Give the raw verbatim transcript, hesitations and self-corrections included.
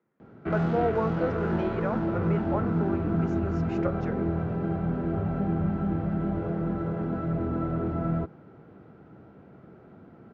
but more workers were laid off amid ongoing business restructuring.